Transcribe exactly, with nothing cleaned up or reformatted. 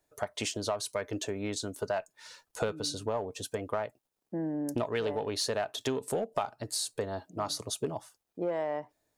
practitioners I've spoken to use them for that purpose mm. as well, which has been great. Mm, Not really yeah. what we set out to do it for, but it's been a nice little spin-off. Yeah,